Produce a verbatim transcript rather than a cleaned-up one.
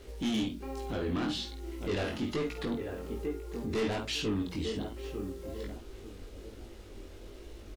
y, además, el arquitecto del absolutismo.